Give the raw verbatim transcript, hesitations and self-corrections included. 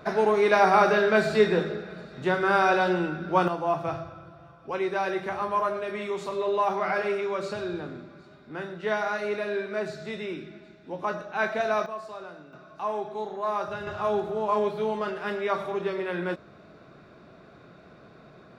ينظر إلى هذا المسجد جمالا ونظافة، ولذلك أمر النبي صلى الله عليه وسلم من جاء إلى المسجد وقد أكل بصلا أو كراثا أو ثوما أن يخرج من المسجد.